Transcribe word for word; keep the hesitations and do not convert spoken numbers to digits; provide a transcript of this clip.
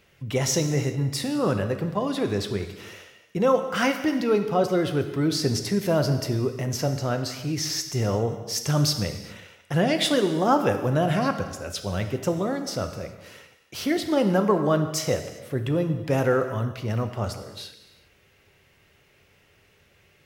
Guessing the hidden tune and the composer this week. You know, I've been doing Puzzlers with Bruce since two thousand two, and sometimes he still stumps me. And I actually love it when that happens. That's when I get to learn something. Here's my number one tip for doing better on piano puzzlers.